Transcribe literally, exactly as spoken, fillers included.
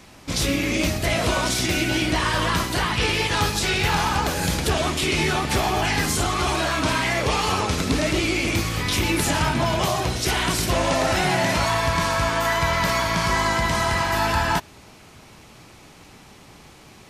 散って星になった命よ、時を超えその名前を胸に刻もう Just forever。 「